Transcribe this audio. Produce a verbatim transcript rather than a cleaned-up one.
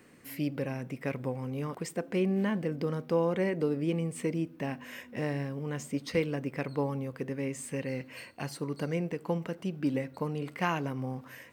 fibra di carbonio. Questa penna del donatore, dove viene inserita eh, un'asticella di carbonio che deve essere assolutamente compatibile con il calamo